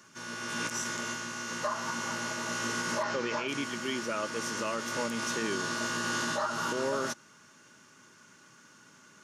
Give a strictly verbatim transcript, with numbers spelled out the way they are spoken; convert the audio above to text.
It'll be eighty degrees out. This is R twenty-two. Four